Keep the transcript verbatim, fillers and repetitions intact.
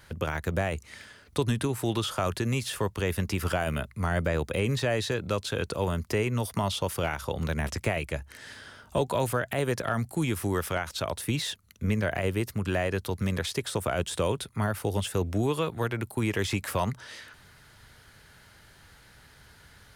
Het braken bij. Tot nu toe voelde Schouten niets voor preventief ruimen. Maar bij Op één zei ze dat ze het O M T nogmaals zal vragen om ernaar te kijken. Ook over eiwitarm koeienvoer vraagt ze advies. Minder eiwit moet leiden tot minder stikstofuitstoot. Maar volgens veel boeren worden de koeien er ziek van.